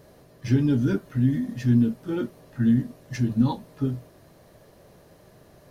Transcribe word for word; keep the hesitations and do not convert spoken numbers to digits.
Je ne veux plus, je ne peux plus, je n'en peux.